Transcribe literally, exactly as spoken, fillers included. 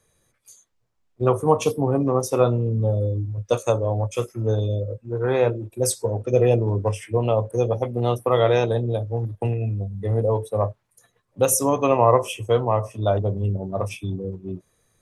لو في ماتشات مهمة مثلا، المنتخب أو ماتشات ل- للريال الكلاسيكو أو كده، ريال وبرشلونة أو كده، بحب إن أنا أتفرج عليها لأن لعبهم بيكون جميل أوي بصراحة. بس برضه أنا معرفش فاهم، معرفش اللعيبة مين، أو معرفش